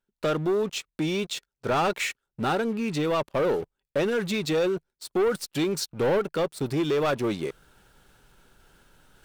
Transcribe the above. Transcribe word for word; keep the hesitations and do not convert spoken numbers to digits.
તરબૂચ, પીચ, દ્રાક્ષ, નારંગી જેવા ફળો, એનર્જી જેલ, સ્પોર્ટ્સ ડ્રિંક્સ દોઢ કપ સુધી લેવા જોઈએ.